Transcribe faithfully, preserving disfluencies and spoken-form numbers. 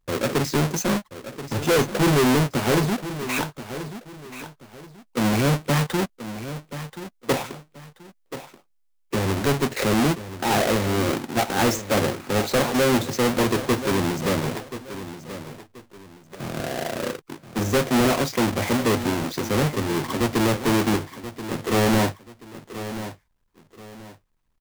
تقسيم تسعة هتلاقي كل اللي انت عايزه الحق النهاية بتاعته تحفة يعني بجد تخليك لا عايز تتابع. هو بصراحة ده المسلسلات برضه التوب بالنسبة لي بالذات ان انا اصلا بحب المسلسلات الحاجات اللي هي الكوميدي الدراما